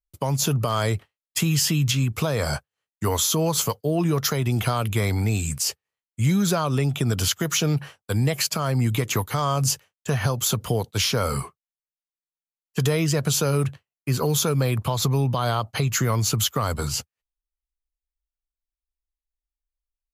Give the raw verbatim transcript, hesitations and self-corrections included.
Sponsored by T C G Player, your source for all your trading card game needs. Use our link in the description the next time you get your cards to help support the show. Today's episode is also made possible by our Patreon subscribers.